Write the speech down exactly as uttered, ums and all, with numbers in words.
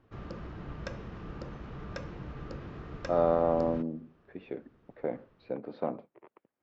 Ähm, Küche. Okay, sehr interessant.